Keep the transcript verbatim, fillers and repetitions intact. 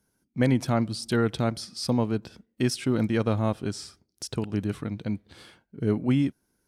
many times stereotypes. Some of it is true, and the other half is it's totally different. And uh, we